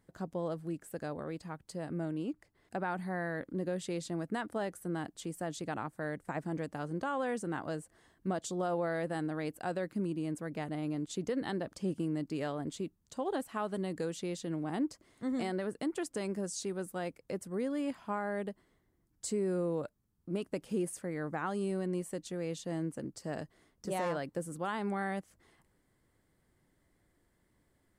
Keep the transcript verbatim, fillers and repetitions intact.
a couple of weeks ago where we talked to Monique about her negotiation with Netflix, and that she said she got offered five hundred thousand dollars, and that was much lower than the rates other comedians were getting. And she didn't end up taking the deal. And she told us how the negotiation went. Mm-hmm. And it was interesting because she was like, it's really hard to make the case for your value in these situations and to, to yeah. say, like, this is what I'm worth.